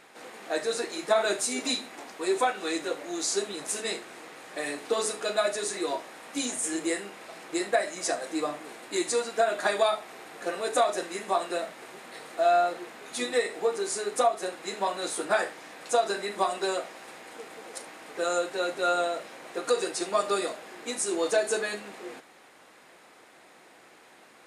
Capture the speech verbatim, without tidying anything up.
哎，就是以他的基地为范围的五十米之内，哎，都是跟他就是有地质连连带影响的地方，也就是它的开发可能会造成林房的呃皲裂，或者是造成林房的损害，造成林房的的的的的各种情况都有。因此，我在这边